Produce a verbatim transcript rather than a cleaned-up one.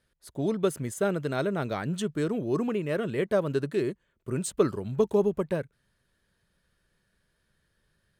School bus miss ஆனதுனால நாங்க அஞ்சு பேரும் ஒரு மணி நேரம் லேட்டா வந்ததுக்கு பிரின்சிபல் ரொம்ப கோபப்பட்டார்.